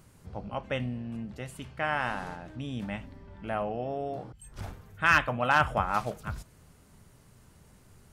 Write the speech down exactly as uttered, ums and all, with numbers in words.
ผมเอาเป็นเจสสิก้านี่ไหมแล้วห้ากัมโมล่าขวาหกครับ